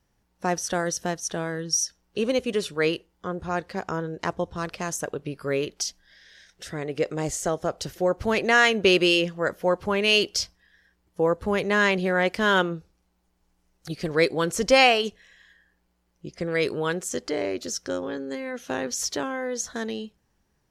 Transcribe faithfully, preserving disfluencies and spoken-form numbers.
Five stars, five stars. Even if you just rate on podca- on Apple Podcasts, that would be great. I'm trying to get myself up to four point nine, baby. We're at four point eight. four point nine, here I come. You can rate once a day. You can rate once a day. Just go in there. Five stars, honey.